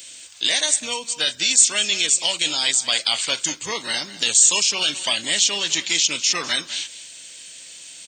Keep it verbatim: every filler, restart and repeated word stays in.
Let us note that this training is organized by AFLA two program, the Social and Financial Education of Children,